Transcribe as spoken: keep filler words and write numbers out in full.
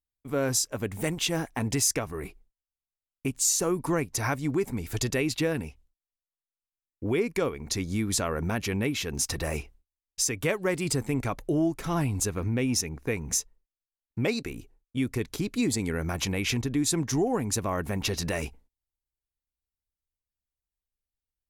verse of adventure and discovery. It's so great to have you with me for today's journey. We're going to use our imaginations today, so get ready to think up all kinds of amazing things. Maybe you could keep using your imagination to do some drawings of our adventure today.